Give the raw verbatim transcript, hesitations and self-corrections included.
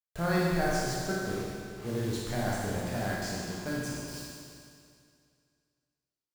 Time passes quickly when it is passed in attacks and defenses.